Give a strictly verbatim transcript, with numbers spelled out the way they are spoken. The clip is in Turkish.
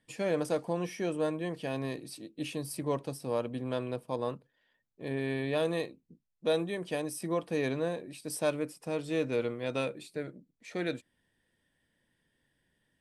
Şöyle mesela konuşuyoruz, ben diyorum ki hani işin sigortası var bilmem ne falan. Ee, yani ben diyorum ki hani sigorta yerine işte serveti tercih ederim ya da işte şöyle